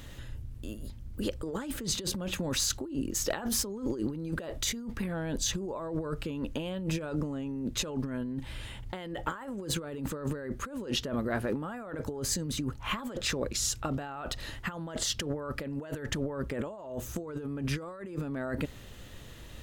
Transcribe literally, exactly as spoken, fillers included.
life is just much more squeezed. Absolutely. When you've got two parents who are working and juggling children, and I was writing for a very privileged demographic. My article assumes you have a choice about how much to work and whether to work at all. For the majority of Americans,